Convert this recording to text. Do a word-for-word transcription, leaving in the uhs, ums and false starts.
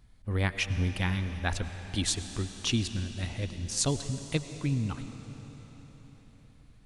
A reactionary gang with that abusive brute Cheeseman at their head insult him every night.